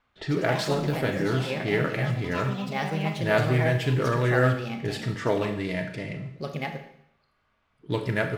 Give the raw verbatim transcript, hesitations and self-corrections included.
Two excellent defenders here and here. And as we mentioned, and as we mentioned earlier, is controlling the ant game. Looking at the, looking at the